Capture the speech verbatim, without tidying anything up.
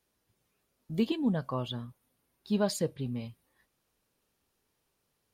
Digui'm una cosa: qui va ser primer?